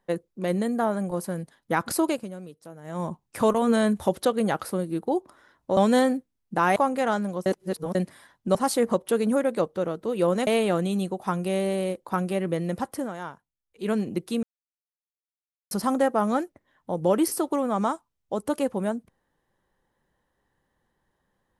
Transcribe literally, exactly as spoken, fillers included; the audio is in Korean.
맺- 맺는다는 것은 약속의 개념이 있잖아요. 결혼은 법적인 약속이고, 어, 너는 나의 관계라는 것에 대해서 너는 너 사실 법적인 효력이 없더라도 연애의 연인이고 관계, 관계를 맺는 파트너야. 이런 느낌에서 상대방은 어, 머릿속으로나마 어떻게 보면